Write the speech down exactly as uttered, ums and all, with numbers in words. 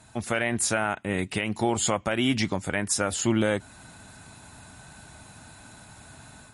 conferenza eh, che è in corso a Parigi, conferenza sul